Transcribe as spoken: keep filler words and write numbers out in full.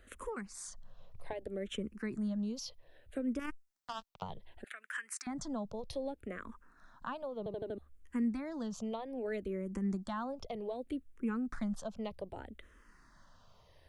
"Of course," cried the merchant, greatly amused. "From Baghdad and from Constantinople to Lucknow. I know them, and there lives none worthier than the gallant and wealthy young Prince of Nekabad."